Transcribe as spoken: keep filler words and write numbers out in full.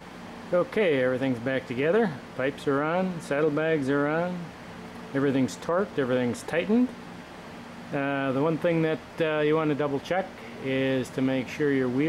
Okay, everything's back together. Pipes are on, saddlebags are on, everything's torqued, everything's tightened. Uh, the one thing that uh, you want to double check is to make sure your wheel